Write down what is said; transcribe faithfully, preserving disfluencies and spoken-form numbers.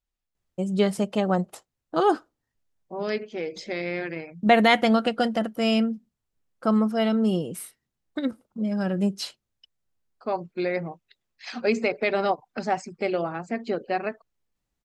Es- Yo sé que aguanto. Uh, Uy, qué chévere. ¿verdad? Tengo que contarte cómo fueron mis, mejor dicho. Complejo. Oíste, pero no, o sea, si te lo vas a hacer, yo te recomiendo.